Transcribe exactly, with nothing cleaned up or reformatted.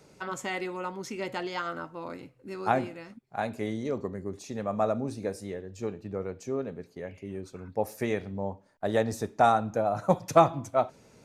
Una serio con la musica italiana poi, devo An- dire. Anche io come col cinema, ma la musica sì, hai ragione, ti do ragione perché anche io sono un po' fermo agli anni settanta, ottanta.